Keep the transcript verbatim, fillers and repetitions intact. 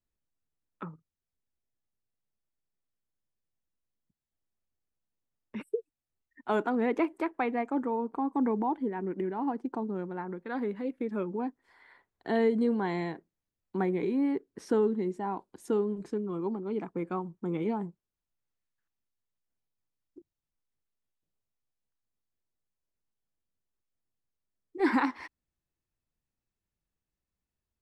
Ờ. ờ Tao nghĩ là chắc chắc bay ra có ro, có có robot thì làm được điều đó thôi, chứ con người mà làm được cái đó thì thấy phi thường quá. Ê, nhưng mà mày nghĩ xương thì sao, xương xương người của mình có gì đặc biệt không, mày nghĩ thôi.